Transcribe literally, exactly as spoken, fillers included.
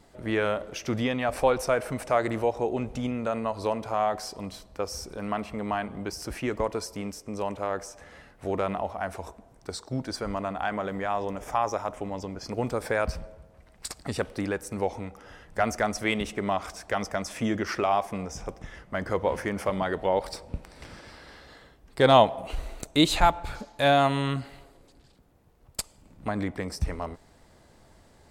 Wir studieren ja Vollzeit, fünf Tage die Woche und dienen dann noch sonntags und das in manchen Gemeinden bis zu vier Gottesdiensten sonntags, wo dann auch einfach das gut ist, wenn man dann einmal im Jahr so eine Phase hat, wo man so ein bisschen runterfährt. Ich habe die letzten Wochen ganz, ganz wenig gemacht, ganz, ganz viel geschlafen. Das hat mein Körper auf jeden Fall mal gebraucht. Genau, ich habe ähm, mein Lieblingsthema.